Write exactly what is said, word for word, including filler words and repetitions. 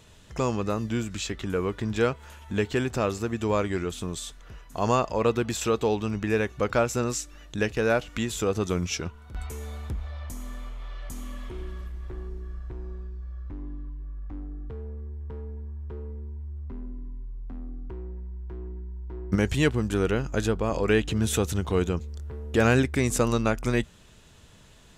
tıklamadan düz bir şekilde bakınca lekeli tarzda bir duvar görüyorsunuz. Ama orada bir surat olduğunu bilerek bakarsanız lekeler bir surata dönüşüyor. Map'in yapımcıları acaba oraya kimin suratını koydu? Genellikle insanların aklına